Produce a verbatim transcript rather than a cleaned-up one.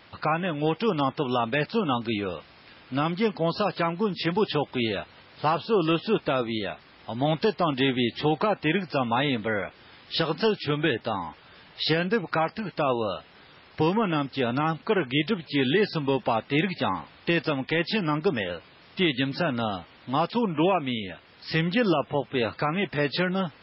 간에 오조나 또라 배조나 그요 남진 공사 장군 전부 촉구야 랍수 루수 따위야 몬테 땅제비 초가 데릭자 마이버 셔츠 준비당 현대 카트 타워 보면남지 남거 기집지 레슨보 바 데릭장 대점 개치 남거메 대점산나 마촌 로아미 심질라 폭배 강의 배철는